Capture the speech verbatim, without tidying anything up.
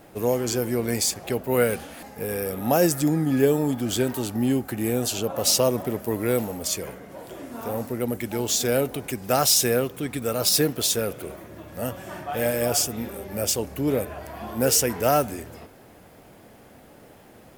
Drogas e a violência, que é o ProERD. É, mais de um milhão e duzentas mil crianças já passaram pelo programa, Maciel. Então é um programa que deu certo, que dá certo e que dará sempre certo. Né? É essa, nessa altura, nessa idade,